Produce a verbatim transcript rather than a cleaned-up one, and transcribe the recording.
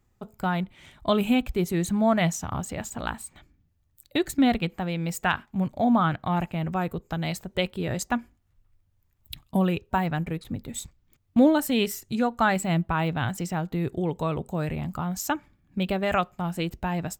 oli hektisyys monessa asiassa läsnä. Yksi merkittävimmistä mun omaan arkeen vaikuttaneista tekijöistä oli päivän rytmitys. Mulla siis jokaiseen päivään sisältyy ulkoilu koirien kanssa, mikä verottaa siitä päivästä